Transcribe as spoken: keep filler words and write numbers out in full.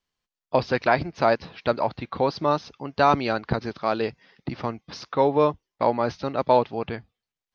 Aus der gleichen Zeit stammt auch die Cosmas- und Damian-Kathedrale, die von Pskower Baumeistern erbaut wurde.